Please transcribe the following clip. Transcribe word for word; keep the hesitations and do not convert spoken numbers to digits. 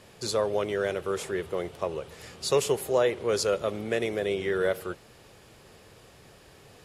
This is our one-year anniversary of going public. Social Flight was a, a many, many year effort.